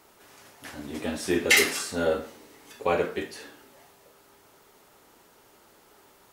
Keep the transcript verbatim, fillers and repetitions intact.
And you can see that it's uh, quite a bit